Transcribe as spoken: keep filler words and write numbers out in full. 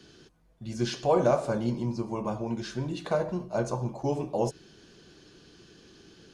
Diese Spoiler verliehen ihm sowohl bei hohen Geschwindigkeiten als auch in Kurven aus